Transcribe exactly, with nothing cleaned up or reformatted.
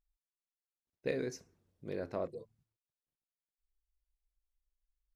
Tevez, mira, estaba todo.